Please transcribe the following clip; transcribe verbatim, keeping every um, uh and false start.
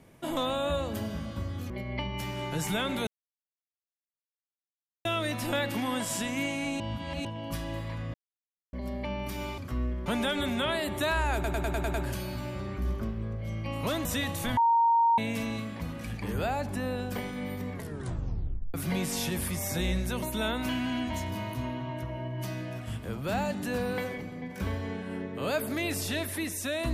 Es lernt, was ich höre Musik. Und dann ein neuer Tag und sieht für mich. Ich warte auf mein Schiff, ich Sehnsuchtsland. Ich warte auf mein Schiff, ich Sehnsuchtsland.